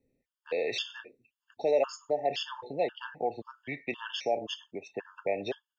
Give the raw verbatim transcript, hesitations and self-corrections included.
e, işte, bu kadar aslında her şey ortada, ortada büyük bir var gösteriyor bence.